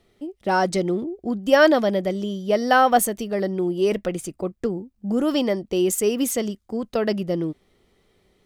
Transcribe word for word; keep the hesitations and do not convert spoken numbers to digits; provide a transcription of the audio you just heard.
ರಾಜನು ಉದ್ಯಾನವನದಲ್ಲಿ ಎಲ್ಲಾ ವಸತಿಗಳನ್ನೂ ಏರ್ಪಡಿಸಿ ಕೊಟ್ಟು ಗುರುವಿನಂತೆ ಸೇವಿಸಲಿಕ್ಕೂ ತೊಡಗಿದನು